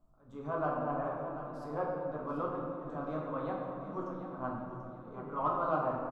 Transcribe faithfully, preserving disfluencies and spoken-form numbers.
ਅਜਿਹਾ ਲੱਗਦਾ ਹੈ ਕਿ ਸਿਹਤ ਕੇਂਦਰ ਵੱਲੋਂ ਦਿੱਤੀਆਂ ਜਾਂਦੀਆਂ ਦਵਾਈਆਂ ਹੋ ਚੁੱਕੀਆਂ ਹਨ। ਇਹ ਡਰਾਉਣ ਵਾਲਾ ਹੈ।